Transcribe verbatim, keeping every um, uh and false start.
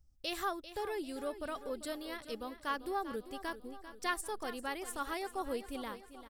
ଏହା ଉତ୍ତର ୟୁରୋପର ଓଜନିଆ ଏବଂ କାଦୁଆ ମୃତ୍ତିକାକୁ ଚାଷ କରିବାରେ ସହାୟକ ହୋଇଥିଲା ।